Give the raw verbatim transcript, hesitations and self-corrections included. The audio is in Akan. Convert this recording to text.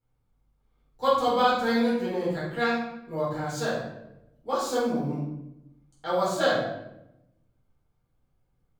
Kɔtɔbaatan no dwene kakra na ɔka sɛ, wasɛm wɔ mu. Ɛwɔ sɛ